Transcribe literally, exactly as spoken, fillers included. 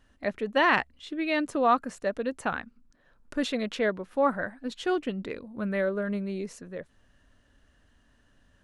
After that, she began to walk a step at a time, pushing a chair before her, as children do when they are learning the use of their feet.